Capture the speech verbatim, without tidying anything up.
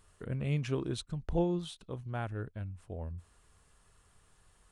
An angel is composed of matter and form.